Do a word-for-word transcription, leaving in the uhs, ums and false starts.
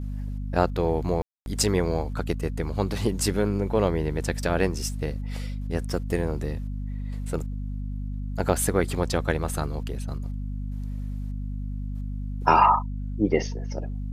あともう一味もかけてってもう本当に自分の好みでめちゃくちゃアレンジしてやっちゃってるので、そのなんかすごい気持ちわかります、あの OK さんの。ああ、いいですね、それも。